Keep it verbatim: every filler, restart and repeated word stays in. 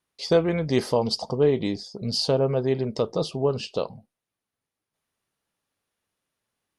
Tektabin i d-yeffɣen s teqbaylit, nessaram ad ilint aṭas n wannect-a.